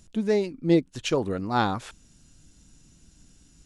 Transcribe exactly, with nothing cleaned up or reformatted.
Do they make the children laugh?